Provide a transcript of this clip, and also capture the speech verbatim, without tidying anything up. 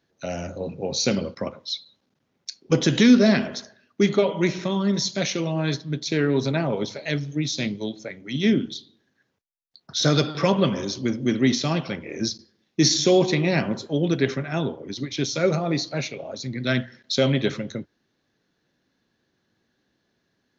uh, or, or similar products. But to do that, we've got refined, specialized materials and alloys for every single thing we use. So the problem is with, with recycling is, is sorting out all the different alloys, which are so highly specialized and contain so many different components.